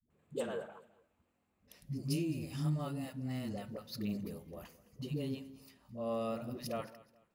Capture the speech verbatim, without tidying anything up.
चला जरा जी, हम आ गए अपने लैपटॉप स्क्रीन के ऊपर। ठीक है जी, और अब स्टार्ट